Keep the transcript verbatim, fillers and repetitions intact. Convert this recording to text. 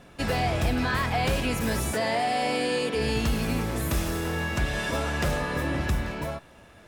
In my eighties Mercedes.